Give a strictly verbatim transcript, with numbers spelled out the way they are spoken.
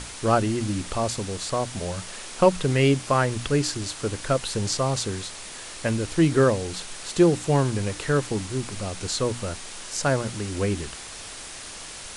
Roddy, the possible sophomore, helped to make fine places for the cups and saucers, and the three girls, still formed in a careful group about the sofa, silently waited.